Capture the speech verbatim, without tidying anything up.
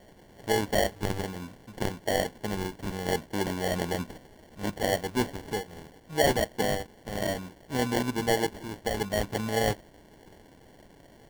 very fast moving and became fast, finally, you know, at forty-one, and then we call but this is certainly right up there, and, you know, maybe the Nuggets should have started bouncing more.